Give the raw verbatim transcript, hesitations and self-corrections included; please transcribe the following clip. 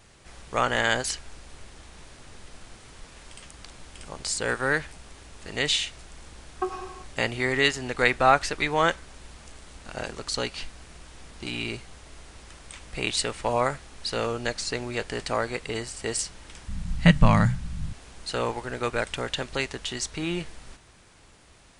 run as on server, finish, and here it is in the gray box that we want. Uh, it looks like the page so far. So next thing we have to target is this head bar. So we're going to go back to our template, which is P,